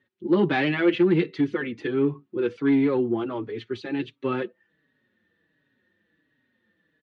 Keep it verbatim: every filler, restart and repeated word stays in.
low batting average. He only hit two thirty-two with a three oh one on base percentage, but